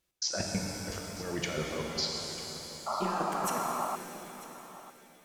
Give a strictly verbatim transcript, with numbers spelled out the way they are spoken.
I think where we try to focus. Yeah.